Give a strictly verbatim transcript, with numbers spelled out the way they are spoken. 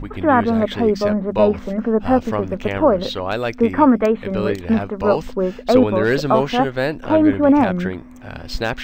we can use actually accept both uh, from the camera. So I like the, the ability to have both. So when there is a motion event, I'm going to be capturing uh, snapshots.